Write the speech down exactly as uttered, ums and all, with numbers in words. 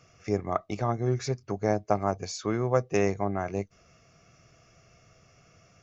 firma igakülgset tuge tagades sujuva teekonna elektri-